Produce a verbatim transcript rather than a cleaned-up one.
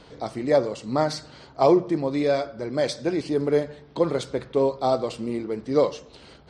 afiliados más a último día del mes de diciembre con respecto a dos mil veintidós.